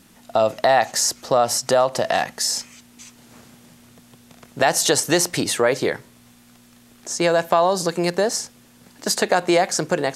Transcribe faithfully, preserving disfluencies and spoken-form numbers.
of x plus delta x. That's just this piece right here. See how that follows looking at this? I just took out the x and put an x